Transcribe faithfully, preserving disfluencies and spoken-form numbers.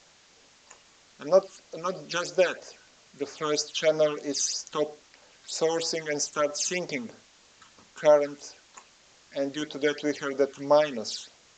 And not, not just that. The first channel is stop sourcing and start sinking current, and due to that we have that minus